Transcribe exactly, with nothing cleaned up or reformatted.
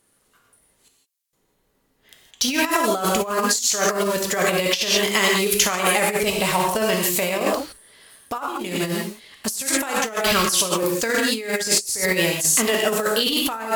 Do you have a loved one struggling with drug addiction and you've tried everything to help them and failed? Bobby Newman, a certified drug counselor with thirty years experience and an over eighty-five